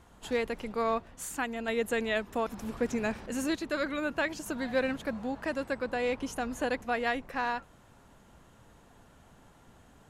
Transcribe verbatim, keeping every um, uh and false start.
Czuję takiego ssania na jedzenie po dwóch godzinach. Zazwyczaj to wygląda tak, że sobie biorę na przykład bułkę, do tego daję jakiś tam serek, dwa jajka.